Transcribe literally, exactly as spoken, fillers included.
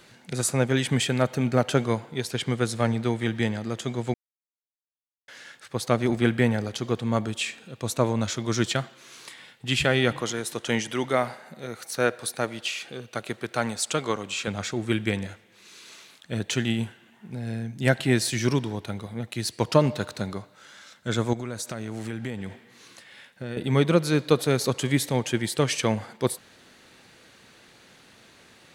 zastanawialiśmy się nad tym, dlaczego jesteśmy wezwani do uwielbienia, dlaczego w ogóle w postawie uwielbienia, dlaczego to ma być postawą naszego życia. Dzisiaj, jako że jest to część druga, chcę postawić takie pytanie, z czego rodzi się nasze uwielbienie, czyli jakie jest źródło tego, jaki jest początek tego, że w ogóle staję w uwielbieniu. I moi drodzy, to co jest oczywistą oczywistością, pod...